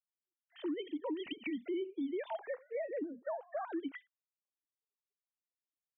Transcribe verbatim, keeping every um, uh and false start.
Celui qui est en difficulté, il est remplacé à l'aide d'un sable.